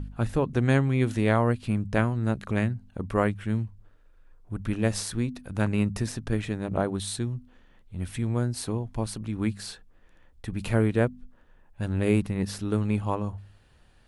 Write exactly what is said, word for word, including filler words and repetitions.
I thought the memory of the hour I came down that glen, a bridegroom, would be less sweet than the anticipation that I was soon, in a few months or possibly weeks, to be carried up and laid in its lonely hollow.